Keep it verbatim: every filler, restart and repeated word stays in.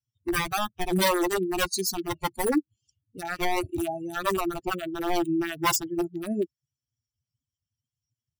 இதான் பெருமையா வந்து இறைச்சி சொல்றதுக்கு யாரும் யாரும் நம்மளுக்குலாம் நம்பவே இல்லை அப்படின்னு சொல்லிட்டு